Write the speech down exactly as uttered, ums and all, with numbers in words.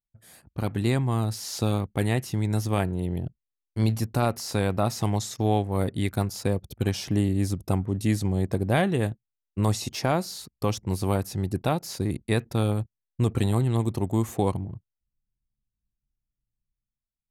Проблема с понятиями и названиями. Медитация, да, само слово и концепт пришли из там буддизма и так далее, но сейчас то, что называется медитацией, это, ну, приняло немного другую форму.